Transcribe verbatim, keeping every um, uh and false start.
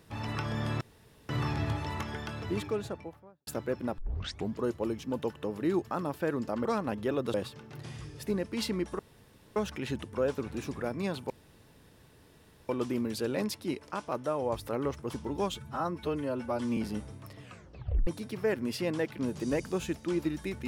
Δύσκολες αποφάσεις θα πρέπει να πάρουν στον προϋπολογισμό του Οκτωβρίου, αναφέρουν τα μέτρα αναγγέλλοντας στην επίσημη πρόσκληση του Προέδρου της Ουκρανίας Βολοντίμιρ Ζελένσκι, απαντά ο Αυστραλός Πρωθυπουργός Άντονι Αλμπανίζη. Η κυβέρνηση ενέκρινε την έκδοση του ιδρυτή